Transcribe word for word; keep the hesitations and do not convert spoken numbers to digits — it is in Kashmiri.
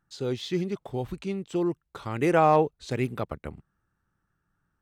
سٲزشہِ ہٕنٛدِ خوفہٕ كِنۍ ژوٚل کھانڈے راو سِرینگاپٹم۔